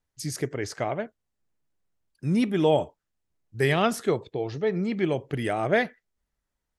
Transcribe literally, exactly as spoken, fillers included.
policijske preiskave, ni bilo dejanske obtožbe, ni bilo prijave